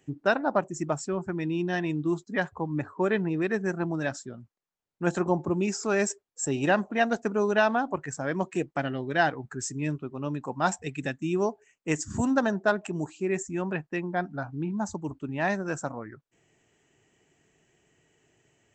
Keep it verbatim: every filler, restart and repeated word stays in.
Aumentar la participación femenina en industrias con mejores niveles de remuneración. Nuestro compromiso es seguir ampliando este programa porque sabemos que para lograr un crecimiento económico más equitativo es fundamental que mujeres y hombres tengan las mismas oportunidades de desarrollo.